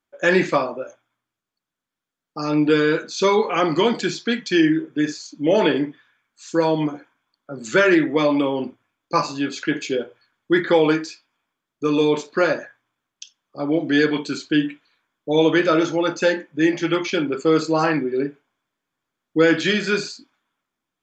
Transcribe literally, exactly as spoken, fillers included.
any father. And uh, so I'm going to speak to you this morning from a very well-known passage of Scripture. We call it the Lord's Prayer. I won't be able to speak all of it. I just want to take the introduction, the first line really, where Jesus